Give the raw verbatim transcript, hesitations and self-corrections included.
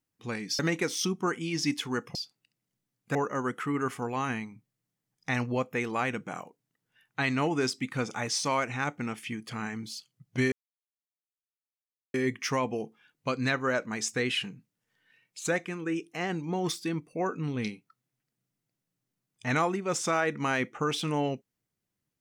place that make it super easy to report a recruiter for lying and what they lied about. I know this because I saw it happen a few times. Big, big trouble, but never at my station. Secondly, and most importantly, and I'll leave aside my personal